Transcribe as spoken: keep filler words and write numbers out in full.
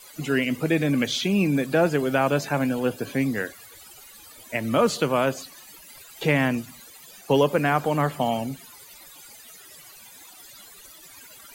and put it in a machine that does it without us having to lift a finger. And most of us can pull up an app on our phone,